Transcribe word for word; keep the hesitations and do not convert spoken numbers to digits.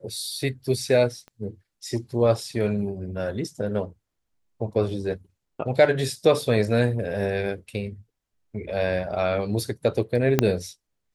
Se tu seas situacionalista, não, como posso dizer? Um cara de situações, né? É, quem, é, a música que tá tocando, ele dança.